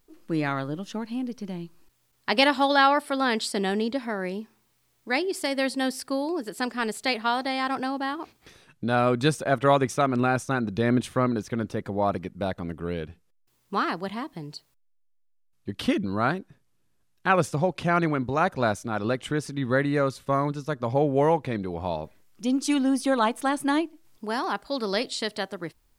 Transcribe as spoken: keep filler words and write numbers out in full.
We are a little short-handed today. I get a whole hour for lunch, so no need to hurry. Ray, you say there's no school? Is it some kind of state holiday I don't know about? No, just after all the excitement last night and the damage from it, it's going to take a while to get back on the grid. Why? What happened? You're kidding, right? Alice, the whole county went black last night. Electricity, radios, phones. It's like the whole world came to a halt. Didn't you lose your lights last night? Well, I pulled a late shift at the ref.